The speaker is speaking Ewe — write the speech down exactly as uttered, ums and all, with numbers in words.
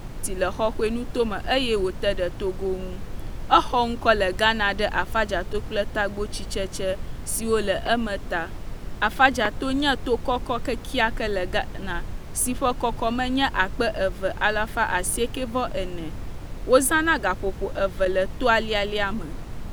si le xɔ ƒe nuto me eye wòte ɖe togo ŋu. Exɔ ŋkɔ le Ghana ɖe afadzato kple tagbo tsitsetse siwo le eme ta. Afadzato nye to kɔkɔ kekeake le Ghana si ƒe kɔkɔme nye akpe eve alafa asiekɛ vɔ ene. Wozãna gaƒoƒo eve le toa lialia me.